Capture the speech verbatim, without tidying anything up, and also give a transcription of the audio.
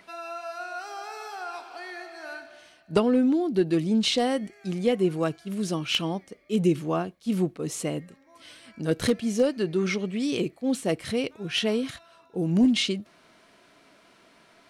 Dans le monde de l'Inchad, il y a des voix qui vous enchantent et des voix qui vous possèdent. Notre épisode d'aujourd'hui est consacré au cheikh, au Mounchid,